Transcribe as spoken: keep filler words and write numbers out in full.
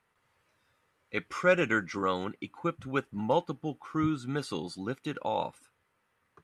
A Predator drone equipped with multiple cruise missiles lifted off.